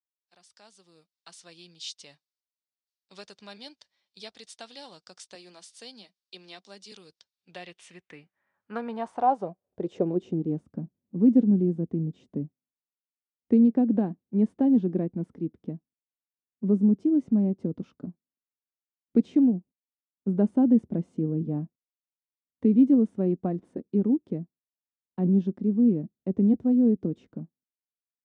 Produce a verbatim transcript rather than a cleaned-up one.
Рассказываю о своей мечте. В этот момент я представляла, как стою на сцене, и мне аплодируют, дарят цветы. Но меня сразу, причем очень резко, выдернули из этой мечты. «Ты никогда не станешь играть на скрипке», — возмутилась моя тетушка. «Почему?» — с досадой спросила я. «Ты видела свои пальцы и руки? Они же кривые, это не твое и точка».